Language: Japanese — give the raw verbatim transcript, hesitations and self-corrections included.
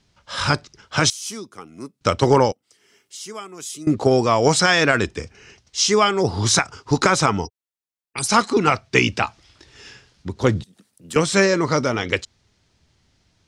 はちしゅうかん塗ったところ、シワの進行が抑えられて、シワの深さも浅くなっていた。これ女性の方なんか